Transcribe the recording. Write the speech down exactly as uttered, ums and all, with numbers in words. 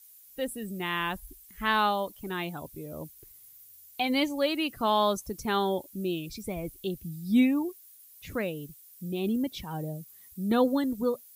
This is Nath. How can I help you? And this lady calls to tell me, she says, if you trade Manny Machado, no one will